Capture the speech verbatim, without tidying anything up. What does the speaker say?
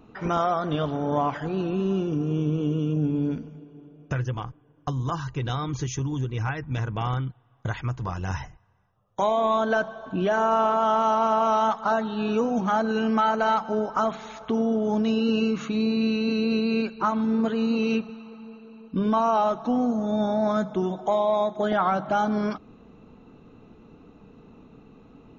तर्जमा, अल्लाह के नाम से शुरू जो निहायत मेहरबान रहमत वाला है। क़ालत या अय्युहल मलाउ अफ्तूनी फी अम्री मा कुन्तु क़ातिअतन